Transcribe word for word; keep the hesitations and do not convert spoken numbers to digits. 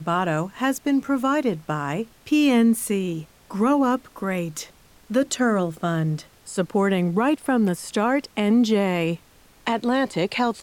Botto has been provided by P N C. Grow Up Great. The Turl Fund, supporting right from the start N J. Atlantic Health